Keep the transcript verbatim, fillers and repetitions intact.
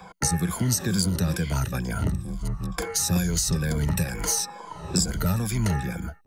za vrhunske rezultate barvanja. Sajo Soleo Intense z arganovim oljem.